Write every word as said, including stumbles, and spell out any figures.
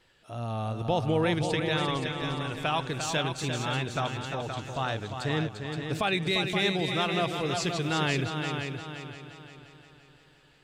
Uh, the Baltimore Ravens take down the Falcons seventeen to nine. The Falcons fall to five and ten. The Fighting Dan Campbell's not enough for the six and nine.